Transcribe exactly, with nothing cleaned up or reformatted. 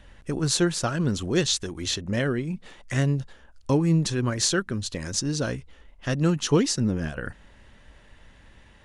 It was Sir Simon's wish that we should marry, and, owing to my circumstances, I had no choice in the matter.